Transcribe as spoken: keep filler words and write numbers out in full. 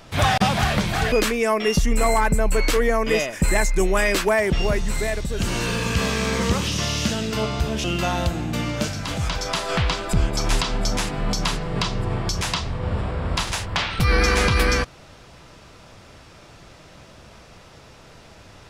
Put me on this, you know I number three on this. Yeah. That's Dwayne Wade, boy. You better put.